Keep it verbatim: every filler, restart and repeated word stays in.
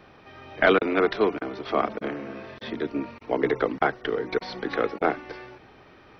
Ellen never told me I was a father. She didn't want me to come back to her just because of that.